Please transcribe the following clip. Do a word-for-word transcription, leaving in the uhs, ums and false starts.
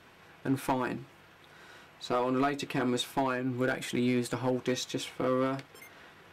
and fine. So on the later cameras, fine would actually use the whole disc just for uh,